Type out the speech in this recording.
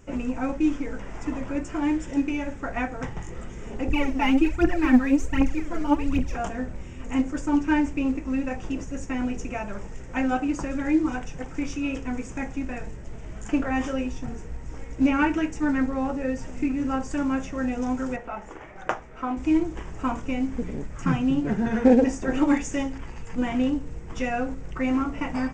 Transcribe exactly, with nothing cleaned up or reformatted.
me, I will be here through the good times and be it forever. Again, thank you for the memories. Thank you for loving each other and for sometimes being the glue that keeps this family together. I love you so very much, appreciate and respect you both. Congratulations. Now I'd like to remember all those who you love so much who are no longer with us. Pumpkin, Pumpkin, Tiny, Mister Larson, Lenny, Joe, Grandma Petner,